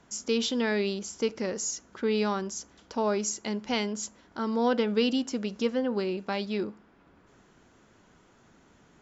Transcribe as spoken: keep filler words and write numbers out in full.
Stationery, stickers, crayons, toys, and pens are more than ready to be given away by you.